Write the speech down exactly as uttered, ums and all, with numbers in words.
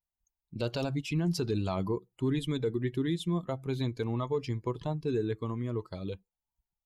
Data la vicinanza del lago, turismo ed agriturismo rappresentano una voce importante dell'economia locale.